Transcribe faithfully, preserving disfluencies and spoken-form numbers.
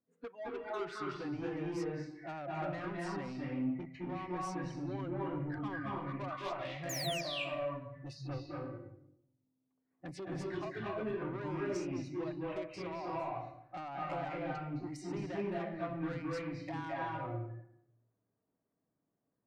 of all curses that he is uh, pronouncing, he promises one will come and crush the head of the serpent. And so this covenant of grace is what kicks off, uh, and we see that covenant of grace with battle.